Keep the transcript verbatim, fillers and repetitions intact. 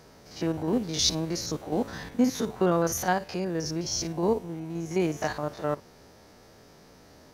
ikigo gishinzwe isuku n'isukura wasake bizwi ikigo bizeza abaturarwanda